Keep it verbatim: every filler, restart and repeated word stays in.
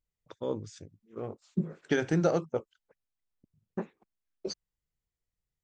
خالص يعني. آه. كرياتين ده اكتر.